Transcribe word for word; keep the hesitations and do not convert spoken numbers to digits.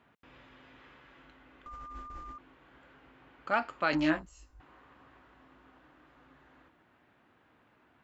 как понять